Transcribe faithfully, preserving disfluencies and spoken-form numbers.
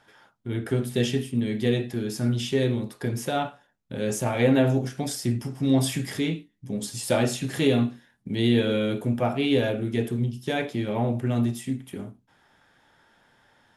Euh, quand tu t'achètes une galette euh, Saint-Michel ou un truc comme ça, euh, ça n'a rien à voir. Je pense que c'est beaucoup moins sucré. Bon, c- ça reste sucré, hein, mais euh, comparé à le gâteau Milka qui est vraiment blindé de sucre, tu vois.